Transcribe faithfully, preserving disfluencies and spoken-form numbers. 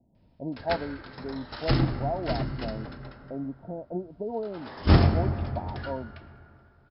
I mean, Paul, they, they played well last night, and you can't, I mean, if they were in a point spot, or